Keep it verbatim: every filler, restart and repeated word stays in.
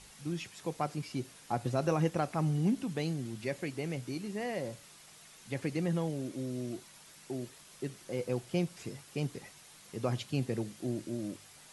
dos psicopatas em si. Apesar dela retratar muito bem o Jeffrey Dahmer deles, é... Jeffrey Dahmer não, o... o é, é o Kemper, Kemper, Edward Kemper, o, o,